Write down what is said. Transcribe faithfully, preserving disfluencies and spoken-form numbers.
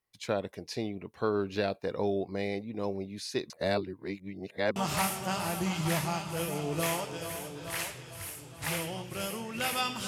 to try to continue to purge out that old man. You know, when you sit Ali Regan, you got